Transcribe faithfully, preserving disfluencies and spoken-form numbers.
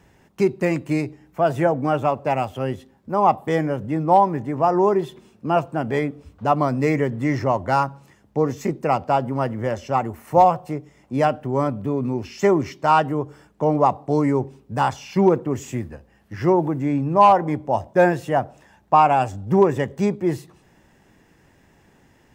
que tem que fazer algumas alterações, não apenas de nomes, de valores, mas também da maneira de jogar, por se tratar de um adversário forte e atuando no seu estádio com o apoio da sua torcida. Jogo de enorme importância para as duas equipes.